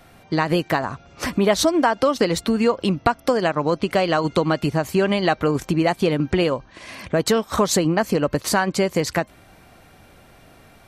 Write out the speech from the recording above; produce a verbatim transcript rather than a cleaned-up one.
la década. Mira, son datos del estudio Impacto de la robótica y la automatización en la productividad y el empleo. Lo ha hecho José Ignacio López Sánchez, es